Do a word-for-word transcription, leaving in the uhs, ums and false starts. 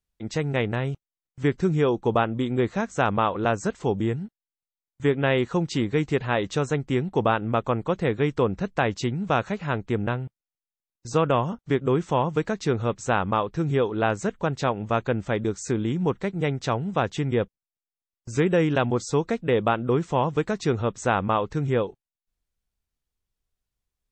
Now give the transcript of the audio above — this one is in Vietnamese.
cạnh tranh ngày nay. Việc thương hiệu của bạn bị người khác giả mạo là rất phổ biến. Việc này không chỉ gây thiệt hại cho danh tiếng của bạn mà còn có thể gây tổn thất tài chính và khách hàng tiềm năng. Do đó, việc đối phó với các trường hợp giả mạo thương hiệu là rất quan trọng và cần phải được xử lý một cách nhanh chóng và chuyên nghiệp. Dưới đây là một số cách để bạn đối phó với các trường hợp giả mạo thương hiệu.